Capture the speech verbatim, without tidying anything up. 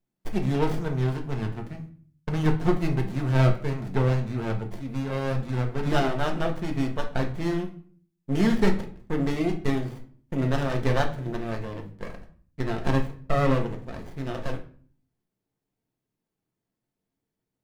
Do you listen to music when you're cooking? I mean, you're cooking, but you have things going. Do you have the T V on? Do you have... What do you no, not no T V, but I do... Music, for me, is from the minute I get up to the minute I go to bed. You know, and it's all over the place. You know, and